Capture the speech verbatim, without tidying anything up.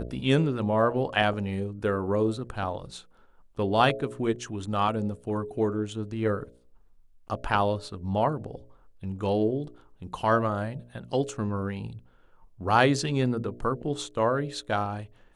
At the end of the marble avenue there arose a palace, the like of which was not in the four quarters of the earth, a palace of marble, and gold, and carmine, and ultramarine, rising into the purple starry sky,